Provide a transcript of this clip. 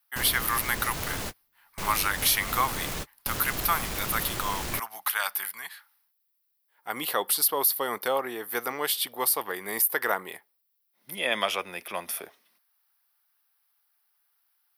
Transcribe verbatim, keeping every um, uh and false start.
się w różne grupy. Może księgowi to kryptonim dla takiego klubu kreatywnych? A Michał przysłał swoją teorię w wiadomości głosowej na Instagramie. Nie ma żadnej klątwy.